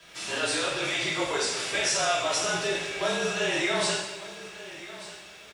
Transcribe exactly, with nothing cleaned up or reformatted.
En la Ciudad de México pues pesa bastante. ¿Cuál es, eh, digamos,